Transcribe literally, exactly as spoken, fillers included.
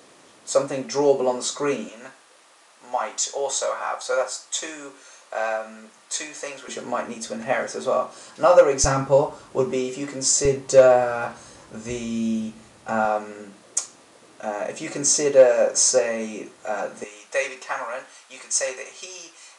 something drawable on the screen might also have. So that's two um, two things which it might need to inherit as well. Another example would be if you consider the um, uh, if you consider say uh, the David Cameron, you could say that he